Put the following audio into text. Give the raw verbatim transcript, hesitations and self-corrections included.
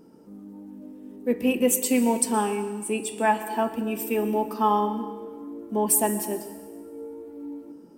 Repeat this two more times, each breath helping you feel more calm, more centered.